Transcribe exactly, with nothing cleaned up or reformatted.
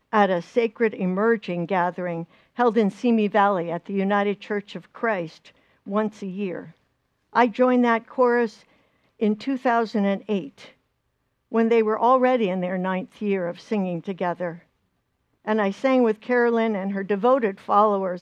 at a Sacred Emerging gathering held in Simi Valley at the United Church of Christ once a year. I joined that chorus in two thousand eight, when they were already in their ninth year of singing together. And I sang with Carolyn and her devoted followers